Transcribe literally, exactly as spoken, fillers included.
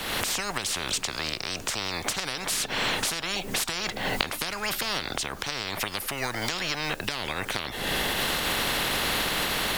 services to the eighteen tenants. City, state, and federal funds are paying for the four million dollars comp.